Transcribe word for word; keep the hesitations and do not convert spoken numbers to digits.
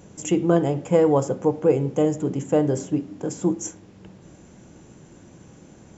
treatment and care was appropriate intends to defend the suit the suits